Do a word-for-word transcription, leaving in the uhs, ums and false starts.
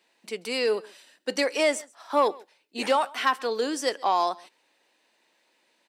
to do, but there is hope. You don't have to lose it all.